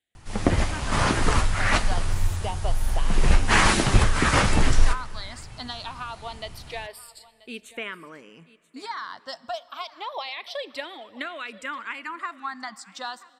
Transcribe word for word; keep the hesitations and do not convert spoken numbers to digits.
Step aside. Shot list, and I have one that's just each family. Yeah, the, but I, no, I actually don't. No, I don't. I don't have one that's just